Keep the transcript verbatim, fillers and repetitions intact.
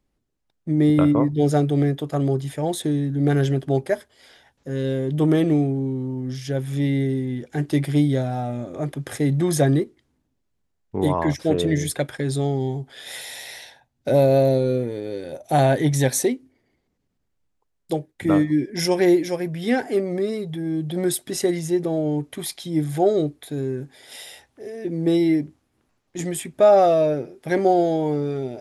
mais D'accord. dans un domaine totalement différent, c'est le management bancaire. Euh, domaine où j'avais intégré il y a à peu près douze années et que Waouh, je continue c'est... jusqu'à présent euh, à exercer. Donc, d'ac- euh, j'aurais, j'aurais bien aimé de, de me spécialiser dans tout ce qui est vente, euh, euh, mais je me suis pas vraiment euh,